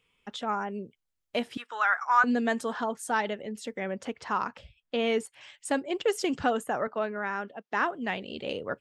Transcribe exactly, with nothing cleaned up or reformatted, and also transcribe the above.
touch on if people are on the mental health side of Instagram and TikTok is some interesting posts that were going around about nine eight eight where